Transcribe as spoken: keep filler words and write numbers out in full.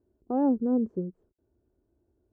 Oh, nonsense.